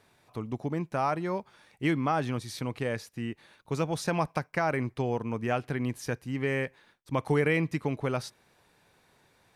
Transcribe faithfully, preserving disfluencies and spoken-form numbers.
il documentario e io immagino si siano chiesti cosa possiamo attaccare intorno di altre iniziative insomma coerenti con quella storia.